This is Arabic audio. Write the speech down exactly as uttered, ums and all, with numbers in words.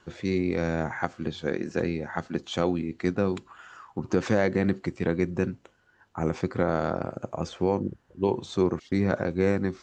في آه، حفل ش... زي حفلة شوي كده و... وبتبقى فيها أجانب كتيرة جدا على فكرة. أسوان الأقصر فيها أجانب